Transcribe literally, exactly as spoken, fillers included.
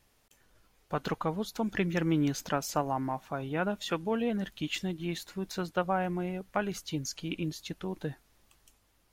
Под руководством премьер-министра Салама Файяда все более энергично действуют создаваемые Палестинские институты.